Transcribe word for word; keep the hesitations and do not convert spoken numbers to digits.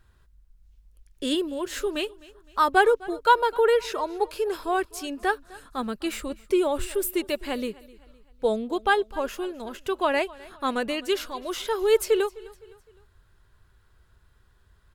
এই মরশুমে আবারও পোকামাকড়ের সম্মুখীন হওয়ার চিন্তা আমাকে সত্যিই অস্বস্তিতে ফেলে। পঙ্গপাল ফসল নষ্ট করায় আমাদের যে সমস্যা হয়েছিল!